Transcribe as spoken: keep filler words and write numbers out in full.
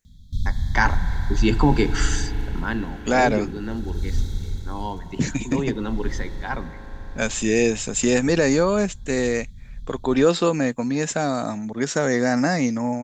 la carne. Pues, y es como que, uff, hermano, claro, obvio que una hamburguesa. No, mentira, obvio que una hamburguesa de carne. Así es, así es. Mira, yo, este, por curioso, me comí esa hamburguesa vegana y no,